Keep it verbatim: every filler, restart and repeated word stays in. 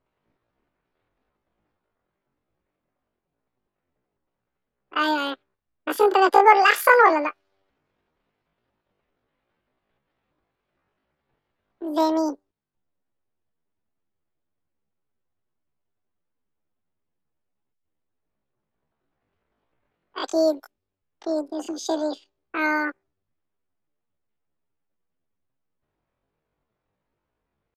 أيوه، أيوه. بس أنت تعتبره الأحسن والّا لأ؟ زي مين؟ أكيد، أكيد يوسف الشريف. آه.